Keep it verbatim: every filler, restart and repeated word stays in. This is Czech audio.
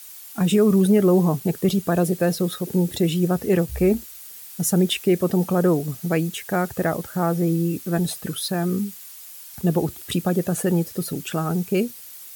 a žijou různě dlouho. Někteří parazité jsou schopní přežívat i roky a samičky potom kladou vajíčka, která odcházejí ven s trusem, nebo v případě tasenic to jsou články